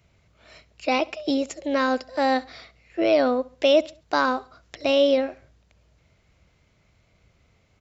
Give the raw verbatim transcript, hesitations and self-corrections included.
Jack is not a real baseball player.